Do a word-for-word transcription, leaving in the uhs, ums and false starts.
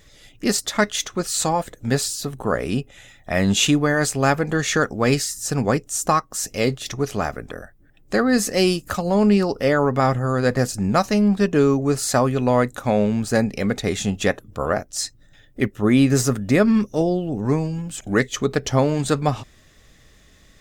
is touched with soft mists of gray, and she wears lavender shirt-waists and white stocks edged with lavender. There is a colonial air about her that has nothing to do with celluloid combs and imitation jet barrettes. It breathes of dim old rooms, rich with the tones of mahogany.